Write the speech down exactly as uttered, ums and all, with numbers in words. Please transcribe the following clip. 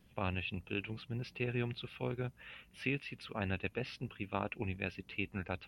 spanischen Bildungsministerium zufolge zählt sie zu einer der besten Privatuniversitäten Lateinamerikas.